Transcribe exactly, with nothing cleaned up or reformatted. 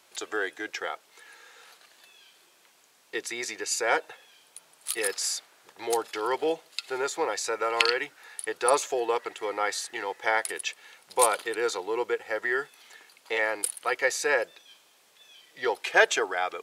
It's a very good trap. It's easy to set. It's more durable than this one. I said that already. It does fold up into a nice, you know, package, but it is a little bit heavier. And like I said, you'll catch a rabbit